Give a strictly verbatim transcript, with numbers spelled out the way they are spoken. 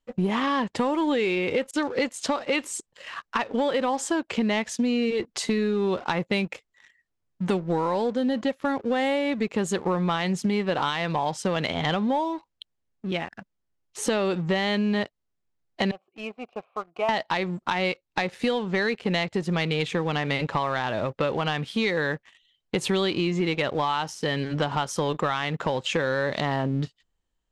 Yeah, totally. It's a it's to it's I well, it also connects me to, I think, the world in a different way because it reminds me that I am also an animal. Yeah. So then and it's easy to forget. I I I feel very connected to my nature when I'm in Colorado, but when I'm here, it's really easy to get lost in the hustle grind culture and